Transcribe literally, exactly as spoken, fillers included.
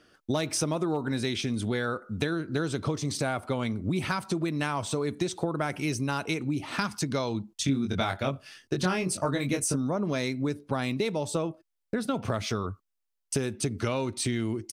like some other organizations where there there's a coaching staff going, we have to win now. So if this quarterback is not it, we have to go to the backup. The Giants are going to get some runway with Brian Daboll. So there's no pressure to, to go to